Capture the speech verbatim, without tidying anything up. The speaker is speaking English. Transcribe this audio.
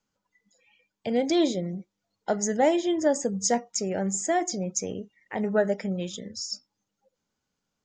In addition, observations are subject to uncertainty and weather conditions.